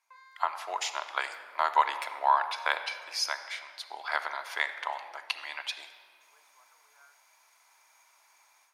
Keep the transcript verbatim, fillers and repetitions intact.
Unfortunately, nobody can warrant that these sanctions will have an effect on the community.